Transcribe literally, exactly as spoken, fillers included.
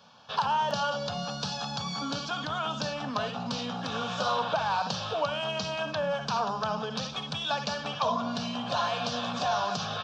I love little girls, they make me feel so bad. When they're around, they make me feel like I'm the only guy in town.